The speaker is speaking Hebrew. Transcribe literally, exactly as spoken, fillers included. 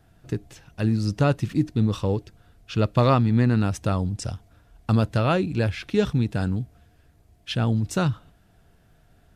את עליזותה הטבעית במרכאות של הפרה ממנה נעשתה האומצה. המטרה היא להשכיח מאיתנו שהאומצה